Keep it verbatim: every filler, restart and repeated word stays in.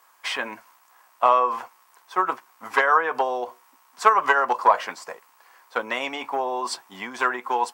of sort of variable, sort of a variable collection state. So name equals, user equals,